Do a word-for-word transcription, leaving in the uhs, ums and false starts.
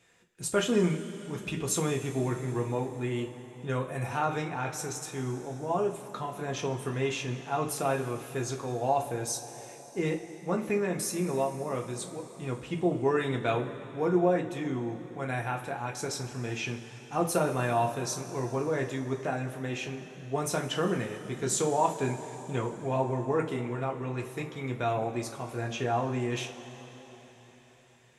especially in, with people, so many people working remotely, you know, and having access to a lot of confidential information outside of a physical office. It, one thing that I'm seeing a lot more of is, you know, people worrying about what do I do when I have to access information outside of my office, or what do I do with that information once I'm terminated? Because so often, you know, while we're working, we're not really thinking about all these confidentiality issues.